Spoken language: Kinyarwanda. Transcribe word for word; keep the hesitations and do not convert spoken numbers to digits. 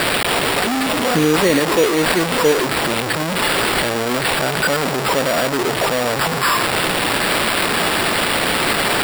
nizere ko uzi ko ikintu bashaka gukora ari ukwavu.